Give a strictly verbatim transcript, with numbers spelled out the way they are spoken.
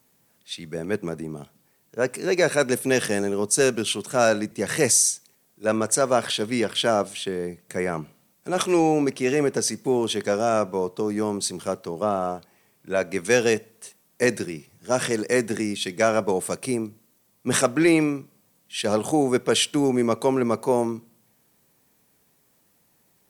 שהיא באמת מדהימה. רק רגע אחד לפני כן, אני רוצה ברשותך להתייחס למצב העכשווי עכשיו שקיים. אנחנו מכירים את הסיפור שקרה באותו יום שמחת תורה לגברת אדרי, רחל אדרי שגרה באופקים, מחבלים שהלכו ופשטו ממקום למקום